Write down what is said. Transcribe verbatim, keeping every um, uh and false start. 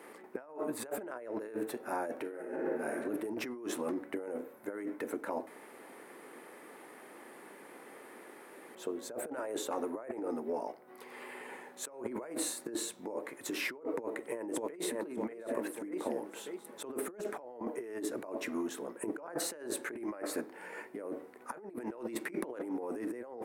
Now, Zev and I lived uh, during uh, lived in Jerusalem during a very difficult. So Zephaniah saw the writing on the wall. So he writes this book. It's a short book, and it's basically made up of three poems. So the first poem is about Jerusalem, and God says pretty much that, you know, I don't even know these people anymore. They, they don't